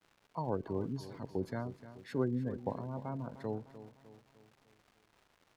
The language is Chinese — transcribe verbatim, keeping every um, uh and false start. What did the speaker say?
奥尔德伊斯塔国家是位于美国阿拉巴马州